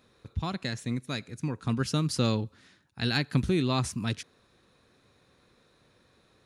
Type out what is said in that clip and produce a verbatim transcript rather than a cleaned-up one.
podcasting, it's like it's more cumbersome. So I, I completely lost my. Tr-